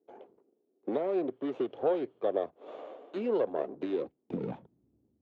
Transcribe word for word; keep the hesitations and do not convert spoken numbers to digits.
Näin pysyt hoikkana ilman dieettejä.